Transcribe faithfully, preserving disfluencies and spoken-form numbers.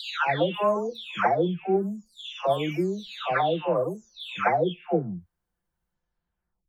আলিকল, বাইলকুম, কলবি, সালাইকল, বাইটকুম।